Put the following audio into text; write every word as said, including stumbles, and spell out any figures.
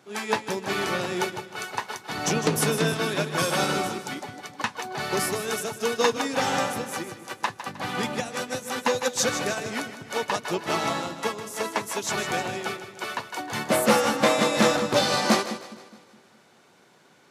Iako miraju, čuvam se devojaka razliki, postoje za to dobri razlozi, nikada ne znam koga čekaju, opato pato sa kim se šmekaju.